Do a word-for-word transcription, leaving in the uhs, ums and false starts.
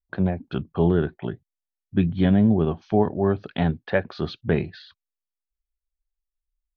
connected politically, beginning with a Fort Worth and Texas base.